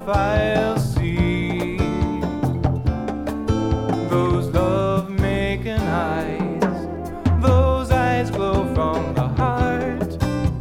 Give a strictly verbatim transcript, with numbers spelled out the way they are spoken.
I'll see those love-making eyes, those eyes glow from the heart.